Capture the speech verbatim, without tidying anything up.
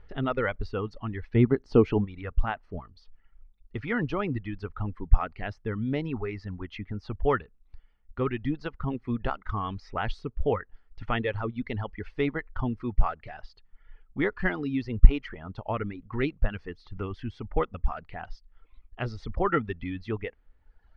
and other episodes on your favorite social media platforms. If you're enjoying the Dudes of Kung Fu podcast, there are many ways in which you can support it. Go to dudesofkungfu.com slash support to find out how you can help your favorite Kung Fu podcast. We are currently using Patreon to automate great benefits to those who support the podcast. As a supporter of the Dudes, you'll get